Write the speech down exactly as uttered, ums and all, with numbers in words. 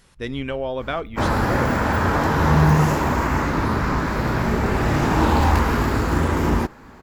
then you know all about use.